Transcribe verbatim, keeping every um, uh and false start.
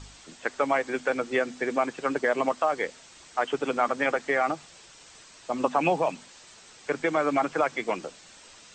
ശക്തമായ രീതിയിൽ തന്നെ ചെയ്യാൻ തീരുമാനിച്ചിട്ടുണ്ട്. കേരളമൊട്ടാകെ ആശുപത്രിയിൽ നടന്നു കിടക്കുകയാണ്. നമ്മുടെ സമൂഹം കൃത്യമായി അത് മനസ്സിലാക്കിക്കൊണ്ട്